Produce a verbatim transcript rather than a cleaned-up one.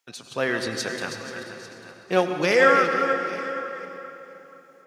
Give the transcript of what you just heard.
of players in September. You know, where